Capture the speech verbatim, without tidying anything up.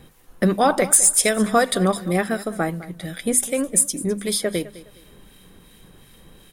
Im Ort existieren heute noch mehrere Weingüter, Riesling ist die übliche Rebsorte.